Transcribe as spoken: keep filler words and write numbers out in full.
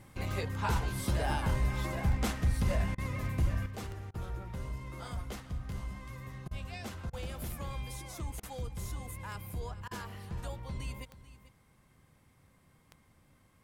Hip hop style. Where I'm from is two for tooth, eye for eye. Don't believe it.